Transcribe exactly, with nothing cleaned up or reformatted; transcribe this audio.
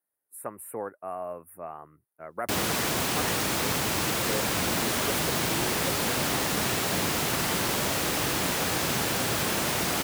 some sort of um, uh, representation.